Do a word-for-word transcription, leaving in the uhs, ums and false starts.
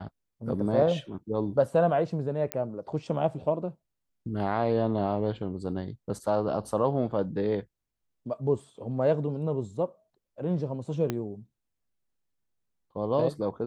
طب انت فاهم؟ ماشي، ما يلا. بس انا معيش ميزانيه كامله، تخش معايا في الحوار ده؟ معايا انا يا باشا ميزانية، بس هتصرفهم في قد ايه؟ ب- بص، هم ياخدوا مننا بالظبط رينج خمستاشر يوم. فاهم؟ خلاص لو كده